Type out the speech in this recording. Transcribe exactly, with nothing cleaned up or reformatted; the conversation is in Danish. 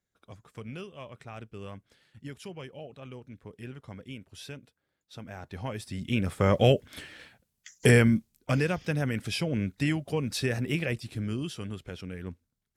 at få den ned og, og klare det bedre. I oktober i år, der lå den på elleve komma en procent, som er det højeste i enogfyrre år. Øhm, og netop den her med inflationen, det er jo grunden til, at han ikke rigtig kan møde sundhedspersonalet.